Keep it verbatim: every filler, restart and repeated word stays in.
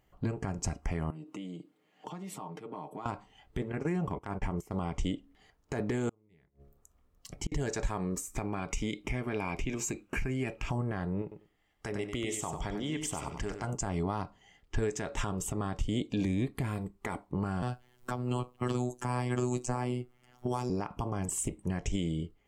เรื่องการจัด priority ข้อที่สองเธอบอกว่าเป็นเรื่องของการทำสมาธิแต่เดิมเนี่ยที่เธอจะทำสมาธิแค่เวลาที่รู้สึกเครียดเท่านั้นแต่ในปีสองพันยี่สิบสามเธอตั้งใจว่าเธอจะทำสมาธิหรือการกลับมากำหนดรู้กายรู้ใจวันละประมาณสิบนาที